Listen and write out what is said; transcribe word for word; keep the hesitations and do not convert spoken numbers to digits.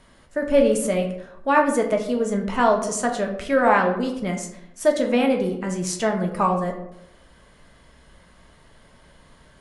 For pity's sake, why was it that he was impelled to such a puerile weakness, such a vanity, as he sternly called it?